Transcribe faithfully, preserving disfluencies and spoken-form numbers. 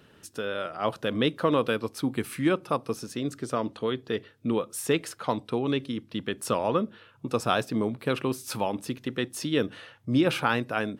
Der, auch der Mechaner, der dazu geführt hat, dass es insgesamt heute nur sechs Kantone gibt, die bezahlen und das heißt im Umkehrschluss zwanzig, die beziehen. Mir scheint ein